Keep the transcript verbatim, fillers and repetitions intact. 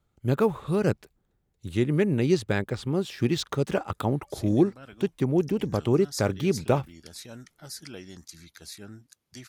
مےٚ گوٚو حٲرت ییٚلہ مےٚ نٔیس بینکس منٛز شُرس خٲطرٕ اکاونٹ کھول تہٕ تمو دیُت بطور ترغیب دہَ